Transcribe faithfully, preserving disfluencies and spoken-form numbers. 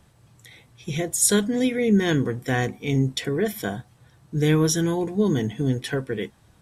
He had suddenly remembered that in Taritha there was an old woman who interpreted.